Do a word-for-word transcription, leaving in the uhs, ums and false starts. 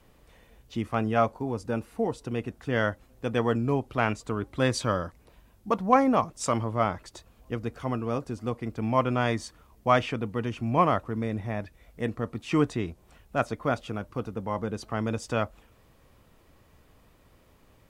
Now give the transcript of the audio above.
Chief Anyaku was then forced to make it clear that there were no plans to replace her. But why not, some have asked? If the Commonwealth is looking to modernize, why should the British monarch remain head in perpetuity? That's a question I put to the Barbados Prime Minister.